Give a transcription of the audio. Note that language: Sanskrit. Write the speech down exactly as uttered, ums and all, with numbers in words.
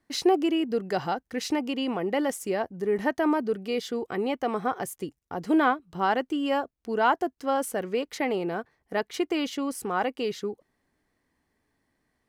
कृष्णगिरि दुर्गः कृष्णगिरि मण्डलस्य दृढतमदुर्गेषु अन्यतमः अस्ति, अधुना भारतीय पुरातत्त्व सर्वेक्षणेन रक्षितेषु स्मारकेषु